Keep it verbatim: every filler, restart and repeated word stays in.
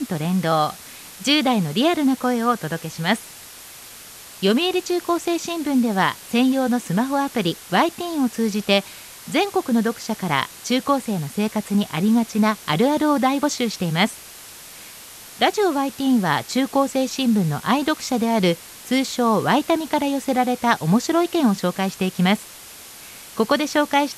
と連動、じゅう代のリアルな声をお届けします。読売中高生新聞では専用のスマホアプリ ワイティーン を通じて全国の読者から中高生の生活にありがちなあるあるを大募集しています。ラジオ ワイティーン は中高生新聞の愛読者である通称ワイタミから寄せられた面白い意見を紹介していきます。ここで紹介した